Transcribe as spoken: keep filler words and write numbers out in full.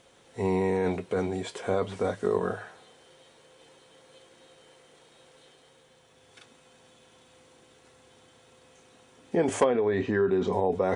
and bend these tabs back over. And finally, here it is all back